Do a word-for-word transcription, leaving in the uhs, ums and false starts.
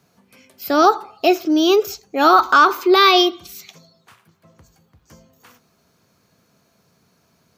So it means row of lights.